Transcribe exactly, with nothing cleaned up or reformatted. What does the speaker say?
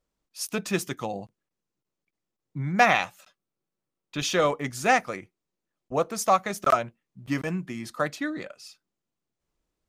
statistical math to show exactly what the stock has done given these criterias.